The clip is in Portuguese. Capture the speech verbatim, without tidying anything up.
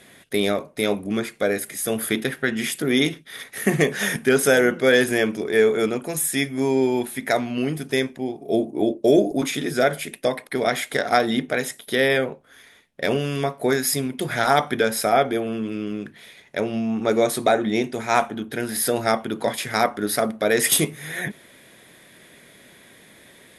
Tem, al- tem algumas que parece que são feitas para destruir teu cérebro, por exemplo. Eu, eu não consigo ficar muito tempo ou, ou, ou utilizar o TikTok, porque eu acho que ali parece que é, é uma coisa assim muito rápida, sabe? É um, é um negócio barulhento, rápido, transição rápido, corte rápido, sabe? Parece que